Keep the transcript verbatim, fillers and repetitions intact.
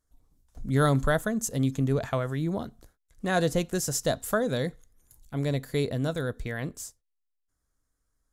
your own preference, and you can do it however you want. Now to take this a step further, I'm going to create another appearance.